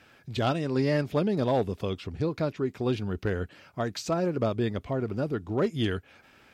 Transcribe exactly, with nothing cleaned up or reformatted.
Johnny and Leanne Fleming and all the folks from Hill Country Collision Repair are excited about being a part of another great year